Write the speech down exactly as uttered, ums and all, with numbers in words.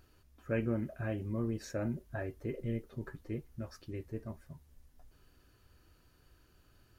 Dragon Eye Morrison a été électrocuté lorsqu'il était enfant.